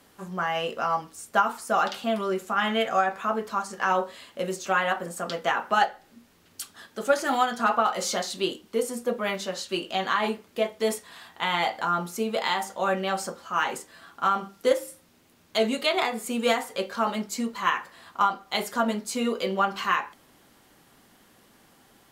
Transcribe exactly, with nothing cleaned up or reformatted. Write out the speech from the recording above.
of my um, stuff, so I can't really find it, or I probably toss it out if it's dried up and stuff like that. But the first thing I want to talk about is Sheshvi. This is the brand Sheshvi, and I get this at um, C V S or Nail Supplies. Um, this, if you get it at the C V S, it comes in two pack. Um, it's come in two in one pack.